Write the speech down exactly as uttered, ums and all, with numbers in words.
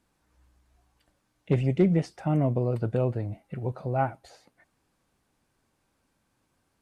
If you dig this tunnel below the building, it will collapse.